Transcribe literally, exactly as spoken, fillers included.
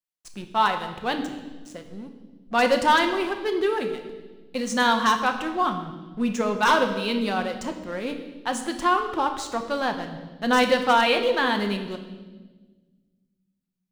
"Must be five and twenty," said he, "by the time we have been doing it. It is now half after one. We drove out of the inn-yard at Tetbury as the town clock struck eleven, and I defy any man in England